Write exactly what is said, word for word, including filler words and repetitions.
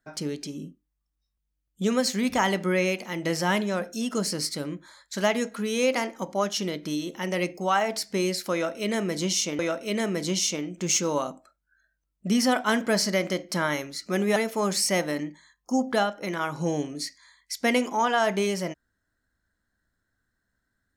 productivity. You must recalibrate and design your ecosystem so that you create an opportunity and the required space for your inner magician, for your inner magician to show up. These are unprecedented times when we are twenty-four seven cooped up in our homes, spending all our days and